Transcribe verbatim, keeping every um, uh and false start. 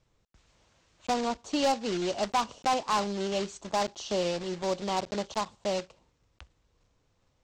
Rhyngot ti a fi, efallai awn ni eistedd ar y trên i fod yn erbyn y traffig.